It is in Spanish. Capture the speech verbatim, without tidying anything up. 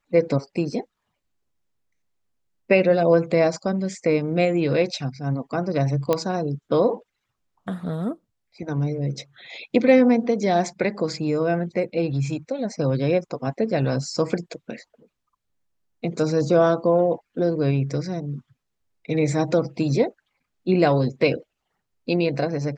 de tortilla, pero la volteas cuando esté medio hecha, o sea, no cuando ya se cosa del todo, Ajá. sino medio hecha. Y previamente ya has precocido, obviamente, el guisito, la cebolla y el tomate, ya lo has sofrito, pues. Entonces yo hago los huevitos en, en esa tortilla y la volteo. Y mientras se seca